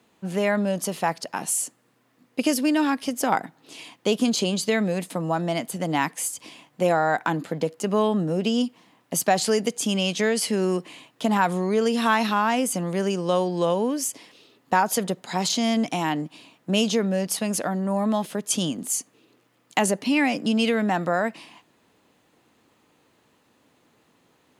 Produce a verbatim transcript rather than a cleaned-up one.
their moods affect us. Because we know how kids are. They can change their mood from one minute to the next. They are unpredictable, moody, especially the teenagers who can have really high highs and really low lows. Bouts of depression and major mood swings are normal for teens. As a parent, you need to remember